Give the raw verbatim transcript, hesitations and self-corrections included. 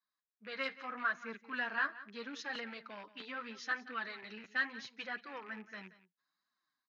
Bere forma zirkularra Jerusalemeko Hilobi Santuaren elizan inspiratu omen zen.